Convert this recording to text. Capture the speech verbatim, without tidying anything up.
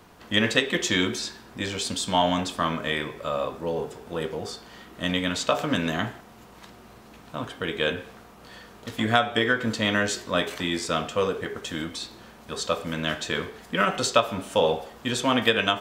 You're going to take your tubes, these are some small ones from a uh, roll of labels, and you're going to stuff them in there. That looks pretty good. If you have bigger containers like these um, toilet paper tubes, you'll stuff them in there too. You don't have to stuff them full, you just want to get enough